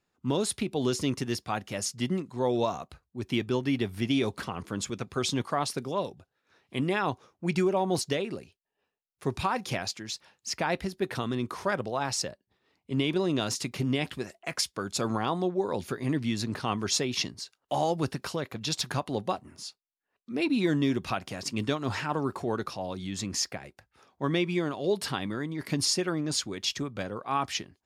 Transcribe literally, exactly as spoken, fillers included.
Most people listening to this podcast didn't grow up with the ability to video conference with a person across the globe. And now we do it almost daily. For podcasters, Skype has become an incredible asset, enabling us to connect with experts around the world for interviews and conversations, all with the click of just a couple of buttons. Maybe you're new to podcasting and don't know how to record a call using Skype. Or maybe you're an old-timer and you're considering a switch to a better option.